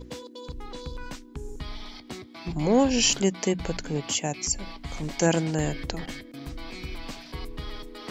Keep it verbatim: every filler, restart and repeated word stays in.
Можешь ли ты подключаться к интернету?